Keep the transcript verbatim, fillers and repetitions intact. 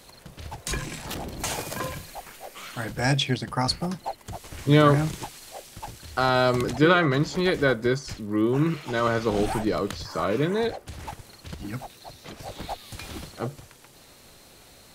Alright, Badge, here's a crossbow. You know, um, did I mention yet that this room now has a hole to the outside in it? Yep. Uh,